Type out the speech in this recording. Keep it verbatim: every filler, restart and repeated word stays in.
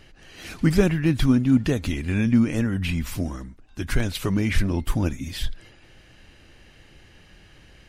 We've entered into a new decade and a new energy form, the transformational twenties.